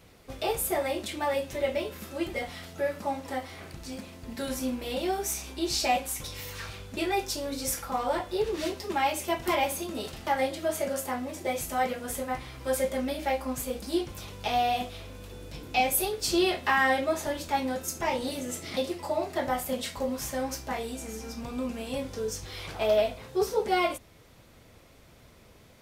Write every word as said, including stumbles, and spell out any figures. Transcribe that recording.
Excelente, uma leitura bem fluida por conta de, dos e-mails e chats, que, bilhetinhos de escola e muito mais que aparecem nele. Além de você gostar muito da história, você, vai, você também vai conseguir é, é, sentir a emoção de estar em outros países. Ele conta bastante como são os países, os monumentos, é, os lugares.